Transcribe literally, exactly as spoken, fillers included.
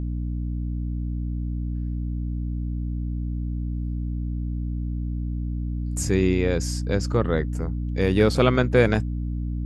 Sí, es, es correcto. Eh, yo solamente en,